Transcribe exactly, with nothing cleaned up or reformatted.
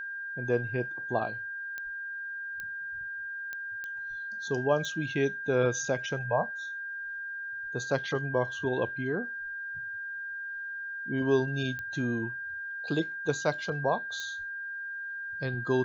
and then hit apply. So once we hit the section box, the section box will appear. We will need to click the section box and go